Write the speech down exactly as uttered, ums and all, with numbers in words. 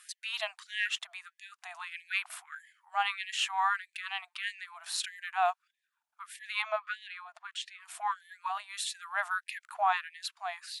Speed and Flash to be the boat they lay in wait for, running it ashore, and again and again they would have started up, but for the immobility with which the informer, well used to the river, kept quiet in his place.